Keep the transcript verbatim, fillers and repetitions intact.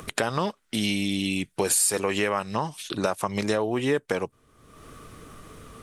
mexicano y pues se lo llevan, ¿no? La familia huye, pero